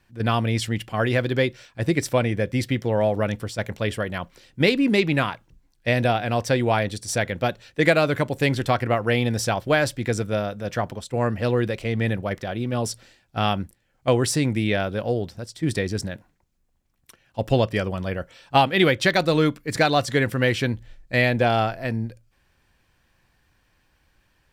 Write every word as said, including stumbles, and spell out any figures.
the nominees from each party have a debate. I think it's funny that these people are all running for second place right now. Maybe, maybe not. And uh, and I'll tell you why in just a second. But they got other couple things. They're talking about rain in the Southwest because of the the tropical storm Hillary that came in and wiped out emails. Um, oh, we're seeing the uh, the old. That's Tuesdays, isn't it? I'll pull up the other one later. Um, anyway, check out The Loop. It's got lots of good information. And uh, and